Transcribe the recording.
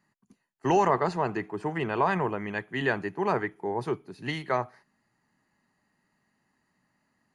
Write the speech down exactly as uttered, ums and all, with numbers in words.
Flora kasvandiku suvine laenuleminek Viljandi tulevikku osutus liiga